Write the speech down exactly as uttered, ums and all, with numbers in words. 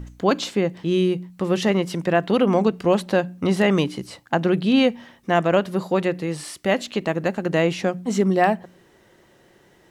в почве и повышение температуры могут просто не заметить. А другие, наоборот, выходят из спячки тогда, когда еще Земля